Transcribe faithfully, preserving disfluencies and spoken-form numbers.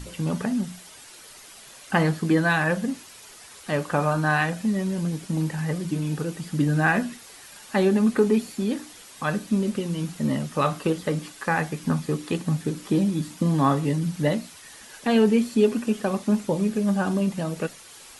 De meu pai não. Aí eu subia na árvore. Aí eu ficava lá na árvore, né? Minha mãe com muita raiva de mim por eu ter subido na árvore. Aí eu lembro que eu descia. Olha que independência, né? Eu falava que eu ia sair de casa, que não sei o que, que não sei o que. Isso com nove anos, dez. Aí eu descia porque eu estava com fome e perguntava a mãe dela pra